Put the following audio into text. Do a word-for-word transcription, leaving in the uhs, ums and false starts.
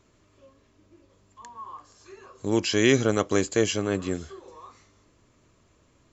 лучшие игры на плейстейшен один